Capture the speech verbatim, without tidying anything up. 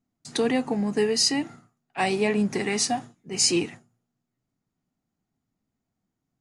historia como debe ser, a ella le interesa decir.